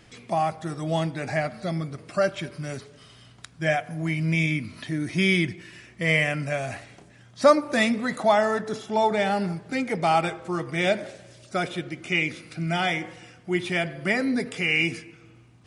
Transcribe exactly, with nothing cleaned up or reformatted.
spots are the ones that have some of the preciousness that we need to heed. And uh, some things require it to slow down and think about it for a bit, such as the case tonight, which had been the case